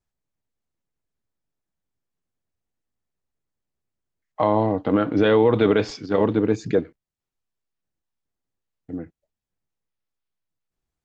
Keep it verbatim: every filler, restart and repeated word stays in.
اه تمام، زي وورد بريس، زي وورد بريس كده. تمام.